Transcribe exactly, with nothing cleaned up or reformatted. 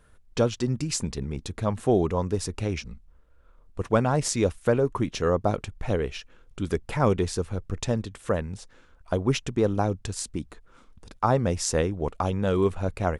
judged indecent in me to come forward on this occasion. But when I see a fellow creature about to perish through the cowardice of her pretended friends, I wish to be allowed to speak, that I may say what I know of her character.